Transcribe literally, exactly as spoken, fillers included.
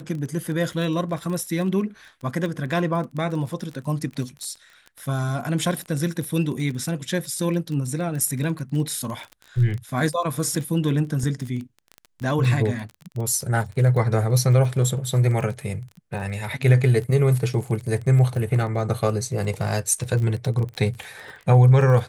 كانت بتلف بيا خلال الاربع خمس ايام دول، وبعد كده بترجع لي بعد بعد ما فتره اقامتي بتخلص. فانا مش عارف انت نزلت في فندق ايه، بس انا كنت شايف الصور اللي انت منزلها على انستجرام كانت موت الصراحه. مم. فعايز اعرف بس الفندق اللي انت نزلت فيه، ده اول حاجه هو يعني. بص انا هحكي لك واحده واحده. بص انا رحت الاقصر واسوان دي مرتين، يعني هحكي لك الاتنين وانت شوفوا الاتنين مختلفين عن بعض خالص يعني، فهتستفاد من التجربتين. اول مره رحت